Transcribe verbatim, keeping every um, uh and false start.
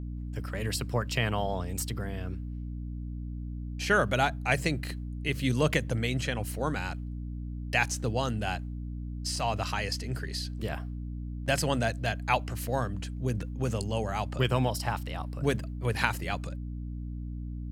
the creator support channel, Instagram. Sure, but I, I think if you look at the main channel format, that's the one that saw the highest increase. Yeah. That's the one that that outperformed with with a lower output. With almost half the output. With with half the output.